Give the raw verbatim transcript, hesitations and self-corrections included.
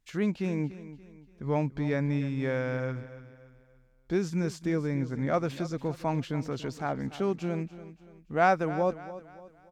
drinking. There won't be any uh, business dealings, any other physical functions such as having children. Rather, what